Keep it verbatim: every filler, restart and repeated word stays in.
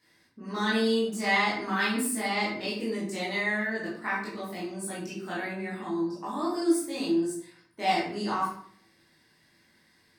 Money, debt, mindset, making the dinner, the practical things like decluttering your homes, all those things that we often